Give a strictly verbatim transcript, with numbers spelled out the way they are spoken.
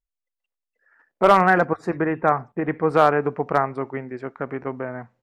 Però non hai la possibilità di riposare dopo pranzo, quindi se ho capito bene.